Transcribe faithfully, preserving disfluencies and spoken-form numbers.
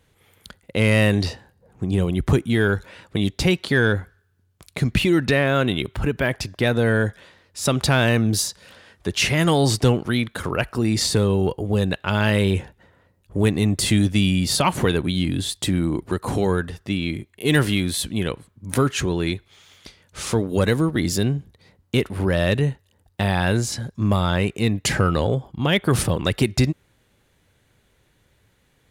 And when, you know, when you put your, when you take your computer down and you put it back together, sometimes the channels don't read correctly. So when I went into the software that we use to record the interviews, you know, virtually, for whatever reason, it read as my internal microphone. Like it didn't